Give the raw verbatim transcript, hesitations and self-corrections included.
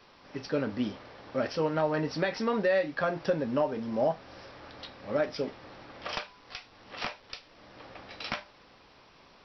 it's gonna be. Alright, so now when it's maximum there, you can't turn the knob anymore. Alright, so